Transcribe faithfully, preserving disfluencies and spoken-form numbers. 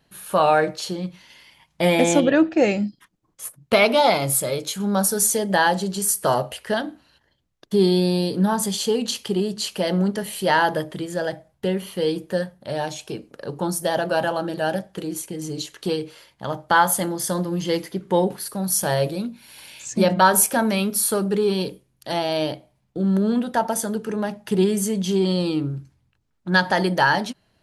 forte. É sobre o quê? Pega essa, é tipo uma sociedade distópica que, nossa, é cheio de crítica, é muito afiada, a atriz ela é perfeita. É, acho que eu considero agora ela a melhor atriz que existe, porque ela passa a emoção de um jeito que poucos conseguem. E é Sim. basicamente sobre é, o mundo tá passando por uma crise de natalidade.